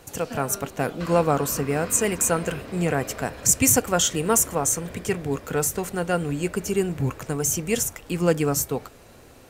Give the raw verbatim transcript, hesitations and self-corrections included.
Транспорта глава Росавиации Александр Нерадько. В список вошли Москва, Санкт-Петербург, Ростов-на-Дону, Екатеринбург, Новосибирск и Владивосток.